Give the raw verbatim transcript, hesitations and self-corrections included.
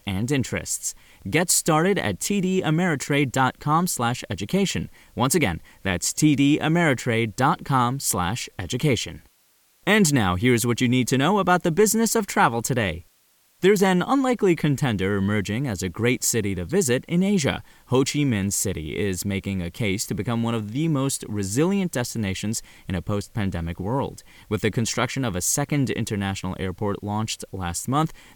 and interests. Get started at tdameritrade.com slash education. Once again, that's tdameritrade.com slash education. And now, here's what you need to know about the business of travel today. There's an unlikely contender emerging as a great city to visit in Asia. Ho Chi Minh City is making a case to become one of the most resilient destinations in a post-pandemic world. With the construction of a second international airport launched last month,